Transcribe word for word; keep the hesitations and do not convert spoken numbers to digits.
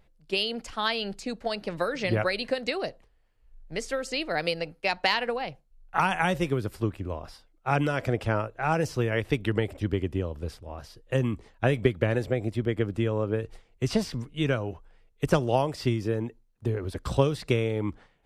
game-tying two-point conversion, yep. Brady couldn't do it. Missed a receiver. I mean, they got batted away. I, I think it was a fluky loss. I'm not going to count. Honestly, I think you're making too big a deal of this loss. And I think Big Ben is making too big of a deal of it. It's just, you know, it's a long season. There, it was a close game.